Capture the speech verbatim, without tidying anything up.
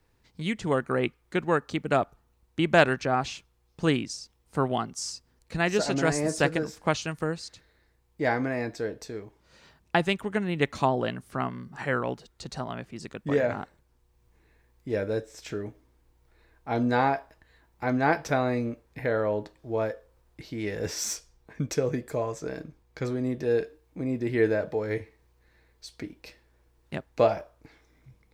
You two are great. Good work. Keep it up. Be better, Josh. Please, for once. Can I just so address the second this? question first? Yeah, I'm going to answer it too. I think we're going to need a call in from Harold to tell him if he's a good boy yeah. or not. Yeah, that's true. I'm not I'm not telling Harold what he is until he calls in, cuz we need to we need to hear that boy speak. Yep. But